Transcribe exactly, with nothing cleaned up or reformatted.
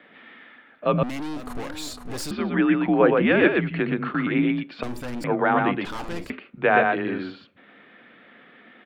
A mini course. This is a really cool idea if you can create something around a topic that is